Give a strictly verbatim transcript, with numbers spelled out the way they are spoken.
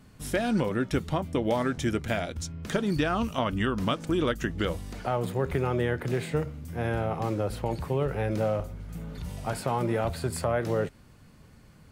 fan motor to pump the water to the pads, cutting down on your monthly electric bill. I was working on the air conditioner uh, on the swamp cooler, and uh, I saw on the opposite side where